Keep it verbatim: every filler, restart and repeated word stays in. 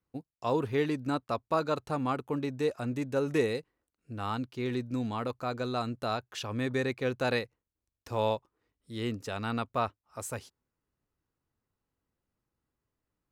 ಅವ್ರ್ ಹೇಳಿದ್ನ ತಪ್ಪಾಗರ್ಥ ಮಾಡ್ಕೊಂಡಿದ್ದೆ ಅಂದಿದ್ದಲ್ದೇ ನಾನ್ ಕೇಳಿದ್ನೂ ಮಾಡೋಕ್ಕಾಗಲ್ಲ ಅಂತ ಕ್ಷಮೆ ಬೇರೆ ಕೇಳ್ತಾರೆ. ಥೋ, ಏನ್ ಜನನಪ, ಅಸಹ್ಯ.